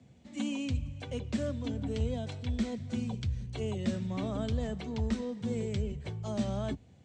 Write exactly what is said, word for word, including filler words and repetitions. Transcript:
එකම දෙයක් නැති එය මා ලැබූ ඔබේ ආ